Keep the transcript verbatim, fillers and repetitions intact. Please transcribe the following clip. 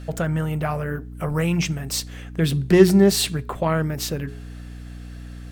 multi-million dollar arrangements. There's business requirements that are